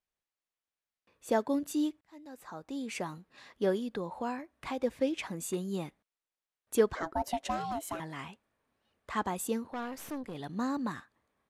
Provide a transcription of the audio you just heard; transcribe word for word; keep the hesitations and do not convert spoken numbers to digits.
小公鸡看到草地上有一朵花开得非常鲜艳，就爬过去摘了下来。它把鲜花送给了妈妈，